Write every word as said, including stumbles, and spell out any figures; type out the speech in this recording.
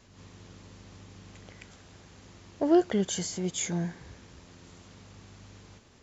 выключи свечу